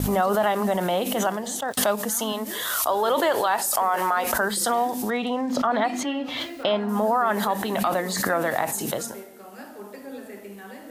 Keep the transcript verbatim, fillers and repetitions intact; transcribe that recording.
know that I'm going to make is I'm going to start focusing a little bit less on my personal readings on Etsy and more on helping others grow their Etsy business.